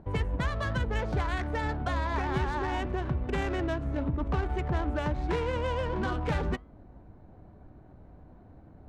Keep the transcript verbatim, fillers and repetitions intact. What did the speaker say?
все снова возвращаться в бар. Конечно, это временно все, мы в гости к нам зашли, но каждый